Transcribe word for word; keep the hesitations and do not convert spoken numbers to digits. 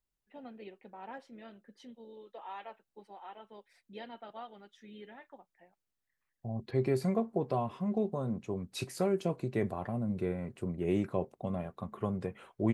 편한데 이렇게 말하시면 그 친구도 알아듣고서 알아서 미안하다고 하거나 주의를 할 것 같아요. 어, 되게 생각보다 한국은 좀 직설적이게 말하는 게 좀 예의가 없거나 약간 그런데